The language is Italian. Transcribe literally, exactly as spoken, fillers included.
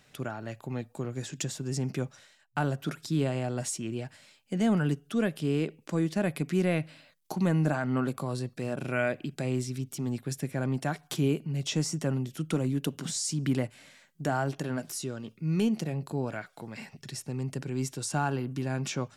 naturale, come quello che è successo ad esempio alla Turchia e alla Siria, ed è una lettura che può aiutare a capire come andranno le cose per i paesi vittime di queste calamità, che necessitano di tutto l'aiuto possibile da altre nazioni. Mentre ancora, come tristemente previsto, sale il bilancio